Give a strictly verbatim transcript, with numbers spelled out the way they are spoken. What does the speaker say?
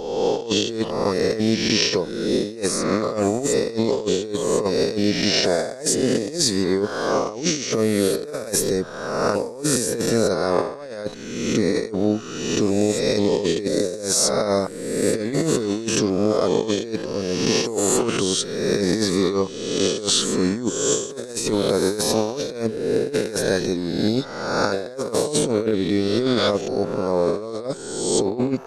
Benedito, yes, man, Benedito, I see this video, I will show you a step, all these settings are wired to be able to remove any objects. Uh, if you're looking for a way to remove an object on a video or photos, then this video is just for you. Let's see what that is. One time, get started with me, and as I also already be doing, you have to open our logger, so we